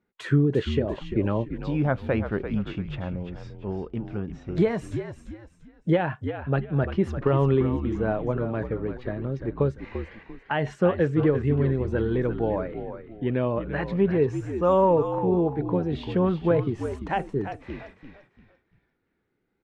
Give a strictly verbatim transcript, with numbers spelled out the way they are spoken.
to the shelf, you know. Do you have favorite YouTube channels or influences? Yes, yes, yes. Yeah, yeah. Marquise Brownlee is uh, one of my favorite channels because I saw a video of him when he was a little boy. You know, that video is so cool because it shows where he started.